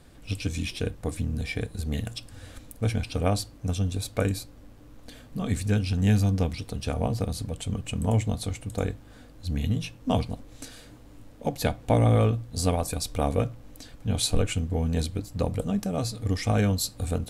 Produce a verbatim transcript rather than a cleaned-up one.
rzeczywiście powinny się zmieniać. Weźmy jeszcze raz narzędzie Space. No i widać, że nie za dobrze to działa. Zaraz zobaczymy, czy można coś tutaj zmienić. Można. Opcja Parallel załatwia sprawę, ponieważ Selection było niezbyt dobre. No i teraz ruszając,